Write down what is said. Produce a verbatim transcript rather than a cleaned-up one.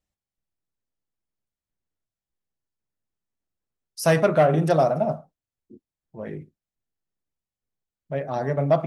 Cipher guardian चला रहा है ना? वही। भाई आगे बंदा